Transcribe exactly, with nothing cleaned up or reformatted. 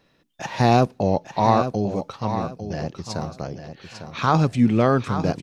have or are overcome that, it sounds like. How have you learned from that